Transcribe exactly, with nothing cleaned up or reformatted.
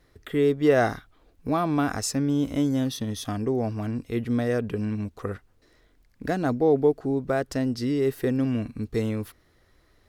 kakra bi a wɔamma asɛm yi anya nsunsuando wɔ wɔn adwumayɛ do no mu kor. Ghana bɔɔl bɔkuo baatan G A F no mu mpanyinfo